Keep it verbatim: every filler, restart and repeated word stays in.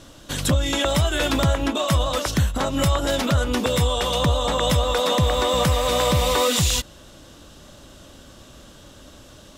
تو یار من باش، همراه من باش.